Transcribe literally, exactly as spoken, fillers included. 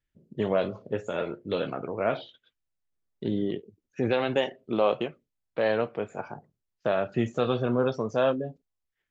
Igual está lo de madrugar y sinceramente lo odio, pero pues ajá. O sea, sí trato de ser muy responsable,